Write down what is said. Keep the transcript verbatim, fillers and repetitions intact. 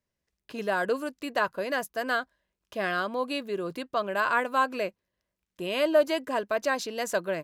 खिलाडू वृत्ती दाखयनासतना खेळां मोगी विरोधी पंगडा आड वागले तें लजेक घालपाचें आशिल्लें सगळें.